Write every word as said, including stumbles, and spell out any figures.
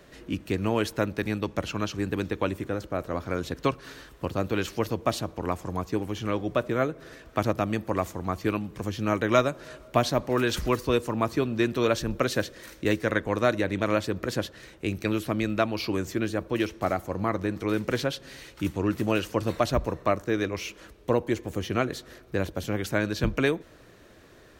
y que no están teniendo personas suficientemente cualificadas para trabajar en el sector. Por tanto, el esfuerzo pasa por la formación profesional ocupacional, pasa también por la formación profesional reglada, pasa por el esfuerzo de formación dentro de las empresas, y hay que recordar y animar a las empresas en que nosotros también damos subvenciones y apoyos para formar dentro de empresas, y por último el esfuerzo pasa por parte de los propios profesionales, de las personas que están en desempleo.